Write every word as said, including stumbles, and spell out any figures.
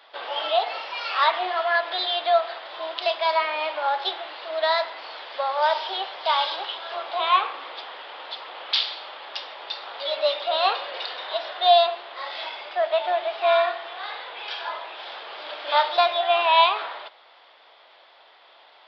आज हम आपके लिए जो सूट लेकर आए हैं बहुत ही खूबसूरत, बहुत ही स्टाइलिश सूट है। ये देखें, इस पे छोटे छोटे से नग लगे हुए हैं।